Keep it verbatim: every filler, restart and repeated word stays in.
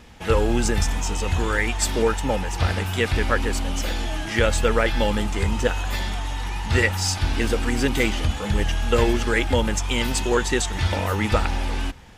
Those instances of great sports moments by the gifted participants at just the right moment in time. This is a presentation from which those great moments in sports history are revived.